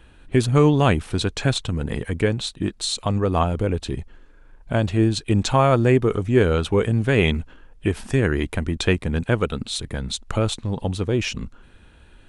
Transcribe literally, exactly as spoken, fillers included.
His whole life is a testimony against its unreliability, and his entire labour of years were in vain if theory can be taken in evidence against personal observation.